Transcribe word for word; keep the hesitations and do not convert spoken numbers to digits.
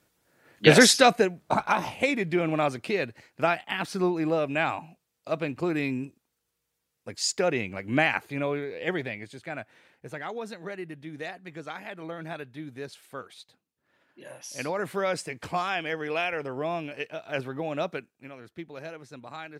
Because yes. there's stuff that I hated doing when I was a kid that I absolutely love now, up including like studying, like math, you know, everything. It's just kind of, it's like I wasn't ready to do that because I had to learn how to do this first. Yes. In order for us to climb every ladder of the rung as we're going up it, you know, there's people ahead of us and behind us.